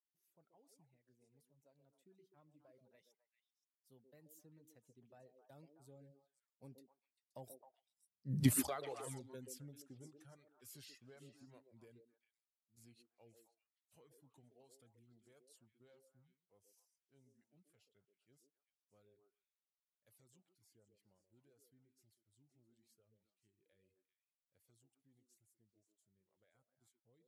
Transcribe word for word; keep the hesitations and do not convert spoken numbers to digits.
von außen her gesehen, muss man sagen, natürlich haben die beiden recht. So, Ben Simmons hätte den Ball danken sollen und auch die Frage, ob man mit Ben Simmons gewinnen kann, ist es schwer mit jemandem, der sich auf Teufel komm raus dagegen wehrt zu werfen, was irgendwie unverständlich ist, weil er versucht es ja nicht mal. Würde er es wenigstens versuchen, würde ich sagen, okay, ey, er versucht wenigstens den Wurf zu nehmen. Aber er hat bis heute